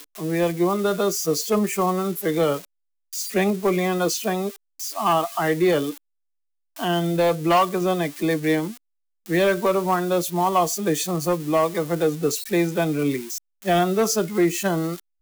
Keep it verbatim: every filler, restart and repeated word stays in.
we are given that a system shown in figure, string pulley and strings are ideal and uh, block is in equilibrium. We are required to find the small oscillations of block if it is displaced and released. And in this situation,